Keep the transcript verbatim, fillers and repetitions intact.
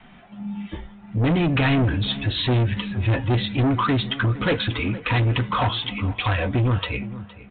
Many gamers perceived that this increased complexity came at a cost in playability.